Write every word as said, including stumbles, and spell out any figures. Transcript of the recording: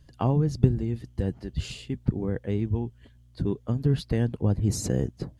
always believed that the sheep were able to understand what he said.